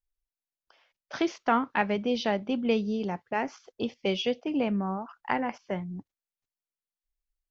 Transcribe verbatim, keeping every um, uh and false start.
Tristan avait déjà déblayé la place et fait jeter les morts à la Seine.